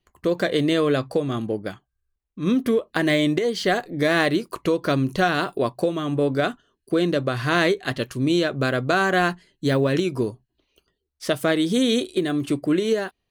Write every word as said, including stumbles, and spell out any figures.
kutoka eneo la Komamboga. Mtu anaendesha gari kutoka mtaa wa Komamboga kwenda Bahai atatumia barabara ya Waligo. Safari hii inamchukulia